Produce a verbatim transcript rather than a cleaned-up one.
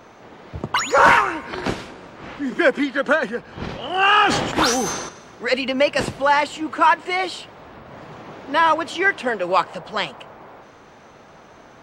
Peter Pan! Ready to make us flash, you codfish? Now it's your turn to walk the plank.